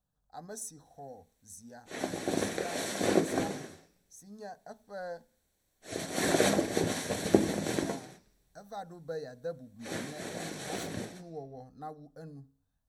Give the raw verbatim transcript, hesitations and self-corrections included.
ame si xɔ zia si nye eƒe eva ɖo be yeade bubu ne nuwɔwɔ nawu enu.